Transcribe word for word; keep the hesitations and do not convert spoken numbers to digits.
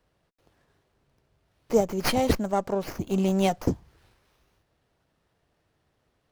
ты отвечаешь на вопросы или нет